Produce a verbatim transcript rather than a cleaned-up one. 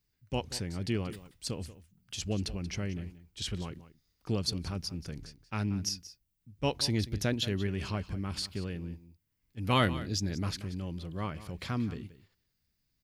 boxing, I do like sort of just one-to-one training, just with like gloves and pads and things. And boxing is potentially a really hyper-masculine environment, isn't it? Masculine norms are rife, or can be.